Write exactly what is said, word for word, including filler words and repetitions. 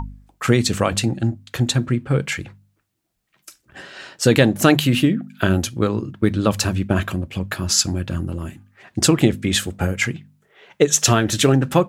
creative writing and contemporary poetry. So again, thank you, Hugh, and we'll, we'd love to have you back on the podcast somewhere down the line. And talking of beautiful poetry, it's time to join the podcast.